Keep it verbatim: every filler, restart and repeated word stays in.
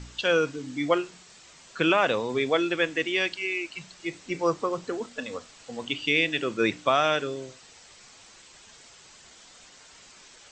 Pucha, igual, claro, igual dependería qué, qué, qué tipo de juegos te gustan igual. Como qué género, de disparo.